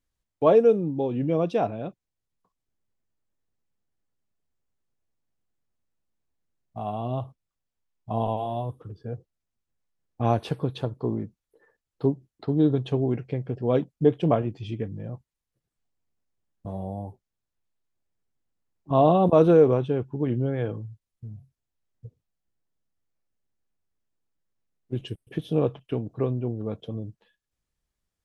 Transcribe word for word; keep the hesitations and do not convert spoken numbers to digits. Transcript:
와인은 뭐 유명하지 않아요? 아, 아, 그러세요? 아, 체코 참 거기 독, 독일 근처고 이렇게 하니까 와인, 맥주 많이 드시겠네요. 어, 아, 맞아요, 맞아요. 그거 유명해요. 음, 그렇죠. 피스너 같은 좀 그런 종류가 저는